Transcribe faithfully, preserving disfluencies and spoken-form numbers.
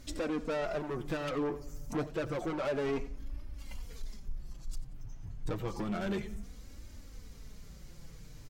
اشترط المبتاع متفق عليه. متفق عليه.